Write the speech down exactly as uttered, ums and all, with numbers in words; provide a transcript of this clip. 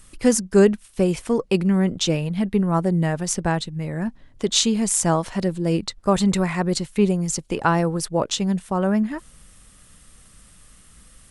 because good, faithful, ignorant Jane had been rather nervous about Amira, that she herself had of late got into a habit of feeling as if the Ayah was watching and following her?